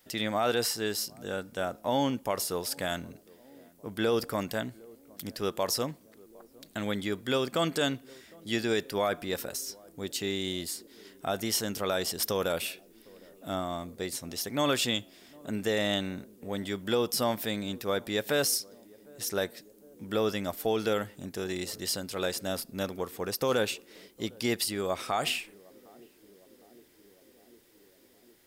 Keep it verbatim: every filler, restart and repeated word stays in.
Ethereum addresses that, that own parcels can upload content into the parcel, and when you upload content, you do it to I P F S, which is a decentralized storage uh, based on this technology. And then when you upload something into I P F S, it's like uploading a folder into this decentralized net network for storage. It gives you a hash.